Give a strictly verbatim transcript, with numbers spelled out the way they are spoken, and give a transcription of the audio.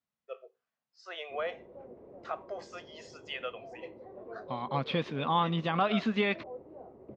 这部，是因为它不是异世界的东西。哦哦，确实哦，你讲到异世界。